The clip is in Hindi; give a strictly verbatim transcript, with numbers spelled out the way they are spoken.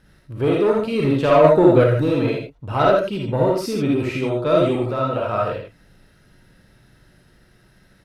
वेदों की ऋचाओं को गढ़ने में भारत की बहुत सी विदुषियों का योगदान रहा है।